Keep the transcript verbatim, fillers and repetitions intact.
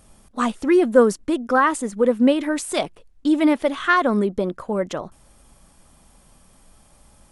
Why, three of those big glasses would have made her sick, even if it had only been cordial.